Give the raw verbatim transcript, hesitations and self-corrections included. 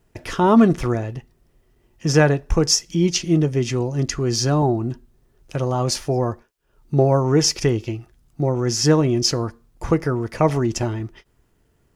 A common thread is that it puts each individual into a zone that allows for more risk-taking, more resilience, or quicker recovery time.